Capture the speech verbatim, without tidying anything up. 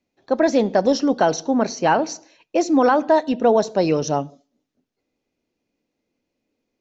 que presenta dos locals comercials, és molt alta i prou espaiosa.